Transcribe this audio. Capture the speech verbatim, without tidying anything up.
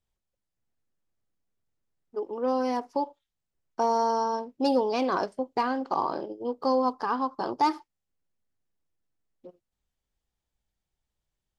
Đúng rồi à, Phúc. Ờ, mình cũng nghe nói Phúc đang có nhu cầu học cao học vấn ta.